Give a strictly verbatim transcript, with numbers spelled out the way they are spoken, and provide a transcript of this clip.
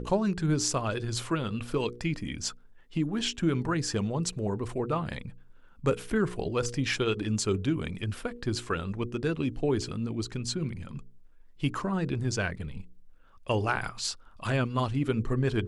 Calling to his side his friend Philoctetes, he wished to embrace him once more before dying, but fearful lest he should, in so doing, infect his friend with the deadly poison that was consuming him, he cried in his agony, "Alas, I am not even permitted